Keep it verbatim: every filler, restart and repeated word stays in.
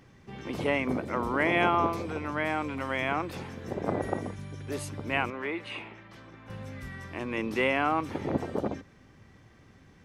We came around and around and around this mountain ridge and then down